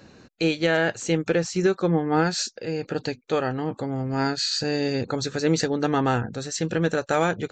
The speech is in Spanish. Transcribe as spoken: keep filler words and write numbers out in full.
ella siempre ha sido como más eh, protectora, ¿no? Como más, eh, como si fuese mi segunda mamá. Entonces siempre me trataba, yo